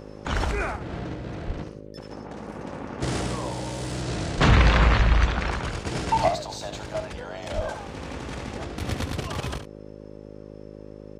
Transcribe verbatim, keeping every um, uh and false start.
Hostile sentry gun in your A O.